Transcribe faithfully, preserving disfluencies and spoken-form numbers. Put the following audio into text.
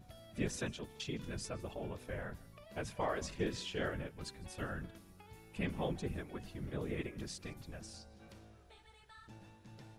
the essential cheapness of the whole affair, as far as his share in it was concerned, came home to him with humiliating distinctness.